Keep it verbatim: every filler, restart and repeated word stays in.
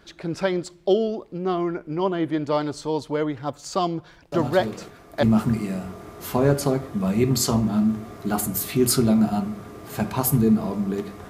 which contains all known non-avian dinosaurs where we have some direct... Die machen ihr Feuerzeug bei jedem Song an, lassen es viel zu lange an, verpassen den Augenblick